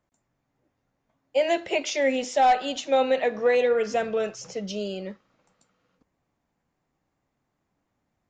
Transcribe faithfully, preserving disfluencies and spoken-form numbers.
In the picture he saw each moment a greater resemblance to Jean.